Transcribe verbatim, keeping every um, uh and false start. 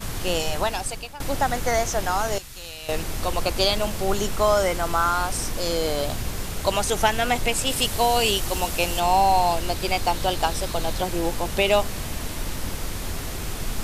que, bueno, se quejan justamente de eso, ¿no? De que como que tienen un público de nomás, eh, como su fandom específico y como que no, no tiene tanto alcance con otros dibujos, pero